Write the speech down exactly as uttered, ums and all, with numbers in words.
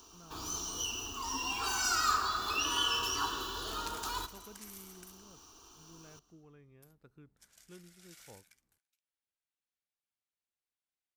เขาก็ดีแบบดูแลกูอะไรอย่างเงี้ยแต่คือเรื่องนี้ก็เลยขอ